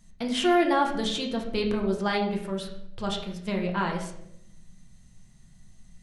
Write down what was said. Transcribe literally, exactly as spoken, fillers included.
And sure enough, the sheet of paper was lying before Plushkin's very eyes.